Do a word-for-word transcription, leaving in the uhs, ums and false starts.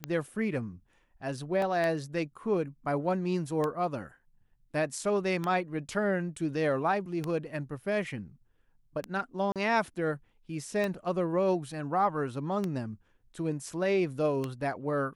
their freedom, as well as they could by one means or other, that so they might return to their livelihood and profession. But not long after, he sent other rogues and robbers among them to enslave those that were